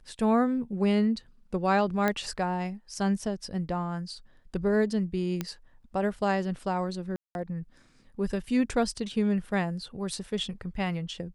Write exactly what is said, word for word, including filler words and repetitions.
Storm, wind, the wild March sky, sunsets and dawns, the birds and bees, butterflies and flowers of her garden, with a few trusted human friends, were sufficient companionship.